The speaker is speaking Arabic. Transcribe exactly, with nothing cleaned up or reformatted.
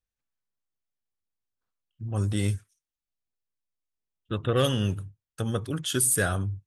امال دي ايه؟ شطرنج. طب ما تقول تشيس يا عم.